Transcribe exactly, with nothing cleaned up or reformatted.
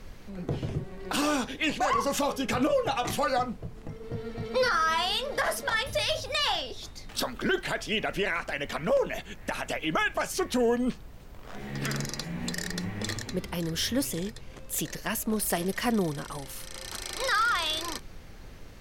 Ich werde sofort die Kanone abfeuern. Nein, das meinte ich nicht. Zum Glück hat jeder Pirat eine Kanone. Da hat er immer etwas zu tun. Mit einem Schlüssel zieht Rasmus seine Kanone auf.